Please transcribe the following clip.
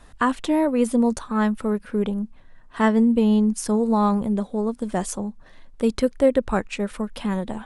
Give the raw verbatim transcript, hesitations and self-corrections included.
After a reasonable time for recruiting, having been so long in the hold of the vessel, they took their departure for Canada.